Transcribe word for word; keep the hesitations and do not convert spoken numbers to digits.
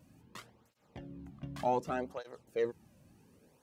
All-time favorite.